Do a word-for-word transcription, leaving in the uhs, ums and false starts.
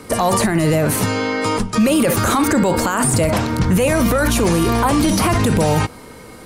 Alternative. Made of comfortable plastic, they're virtually undetectable